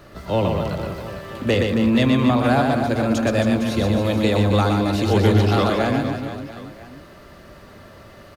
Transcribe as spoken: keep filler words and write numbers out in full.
Hola, bona tarda. Bé, anem al gra abans que no ens quedem si hi ha un moment que hi ha un blanc així exagerat.